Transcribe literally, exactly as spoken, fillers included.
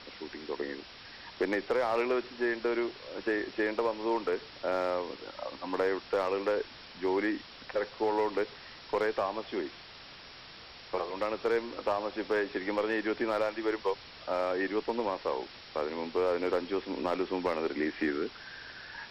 Shooting തുടങ്ങിയത്. പിന്നെ ഇത്ര ആളുകൾ വെച്ച് ചെയ്യേണ്ട ഒരു ചെയ്യേണ്ട വന്നതുകൊണ്ട് നമ്മുടെ ഇവിടുത്തെ ആളുകളുടെ ജോലി തിരക്കുള്ളതുകൊണ്ട് കുറെ താമസിച്ചു പോയി. അപ്പൊ അതുകൊണ്ടാണ് ഇത്രയും താമസിച്ചു. ഇപ്പൊ ശരിക്കും പറഞ്ഞാൽ ഇരുപത്തിനാലാം തീയതി വരുമ്പോൾ ഇരുപത്തൊന്ന് മാസമാവും. അപ്പൊ അതിനു മുമ്പ് അതിനൊരു അഞ്ചു ദിവസം നാല് ദിവസം മുമ്പാണ് അത് റിലീസ് ചെയ്തത്.